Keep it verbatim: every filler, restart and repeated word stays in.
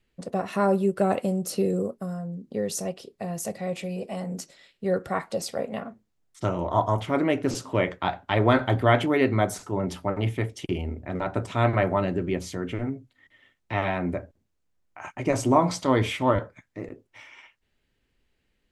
about how you got into um, your psych uh, psychiatry and your practice right now. So I'll, I'll try to make this quick. I, I went, I graduated med school in twenty fifteen, and at the time I wanted to be a surgeon. And I guess long story short, it,